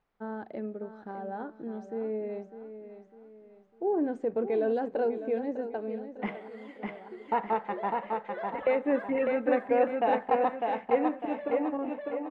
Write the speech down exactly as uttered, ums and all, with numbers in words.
Embrujada, no sé. Uh, no sé, porque lo- las traducciones están bien feas. Eso sí es otra cosa. Eso es otro mundo.